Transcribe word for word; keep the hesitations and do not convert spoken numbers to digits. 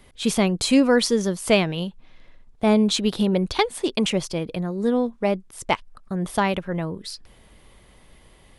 She sang two verses of Sammy. Then she became intensely interested in a little red speck on the side of her nose.